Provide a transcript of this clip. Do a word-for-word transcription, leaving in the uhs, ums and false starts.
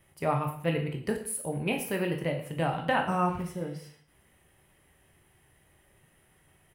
jag har haft väldigt mycket dödsångest och är väldigt rädd för döden. Ja, precis.